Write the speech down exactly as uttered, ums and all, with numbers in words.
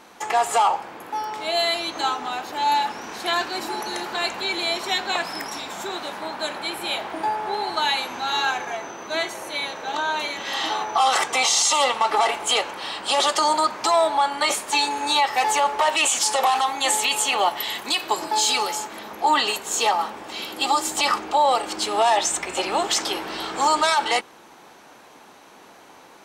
Сказал. Эй, тамаша, шага шуду хакеле, шага сучи, шуду булдар дезе, улай мары, весегайра. Ах ты шельма, говорит дед, я же эту луну дома на стене хотел повесить, чтобы она мне светила. Не получилось, улетела. И вот с тех пор в чувашской деревушке луна для